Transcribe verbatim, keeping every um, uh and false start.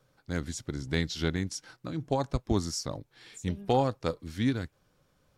né, vice-presidentes, gerentes, não importa a posição, Sim. importa vir aqui